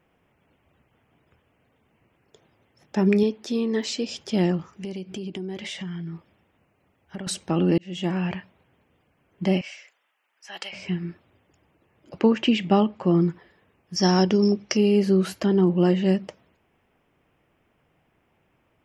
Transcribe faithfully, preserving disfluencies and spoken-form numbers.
Paměti našich těl vyrytých do meršánu rozpaluješ žár, dech za dechem. Opouštíš balkon, zádumky zůstanou ležet.